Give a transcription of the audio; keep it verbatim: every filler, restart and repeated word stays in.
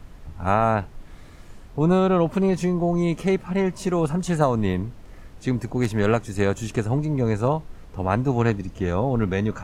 아, 오늘은 오프닝의 주인공이 케이 팔일칠오 삼칠사오님. 지금 듣고 계시면 연락주세요. 주식회사 홍진경에서 더 만두 보내드릴게요. 오늘 메뉴